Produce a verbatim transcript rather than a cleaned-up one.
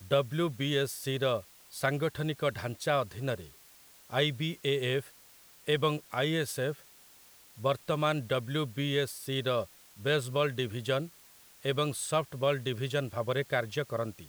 ଡବ୍ଲ୍ୟୁ.ବି.ଏସ୍.ସି.ର ସାଂଗଠନିକ ଢାଞ୍ଚା ଅଧୀନରେ, ଆଇ.ବି.ଏ.ଏଫ୍. ଏବଂ ଆଇ.ଏସ୍.ଏଫ୍. ବର୍ତ୍ତମାନ ଡବ୍ଲ୍ୟୁ.ବି.ଏସ୍.ସି.ର ବେସ୍‌ବଲ୍ ଡିଭିଜନ୍ ଏବଂ ସଫ୍ଟବଲ୍ ଡିଭିଜନ୍ ଭାବରେ କାର୍ଯ୍ୟ କରନ୍ତି ।